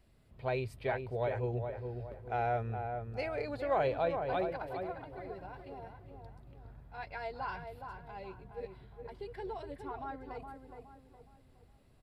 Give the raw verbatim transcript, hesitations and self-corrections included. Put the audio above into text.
Plays Jack Whitehall. Um, it, it was alright. I, I, I, I, I agree with that. Yeah. I, I laughed. I, I think a lot of the time I relate.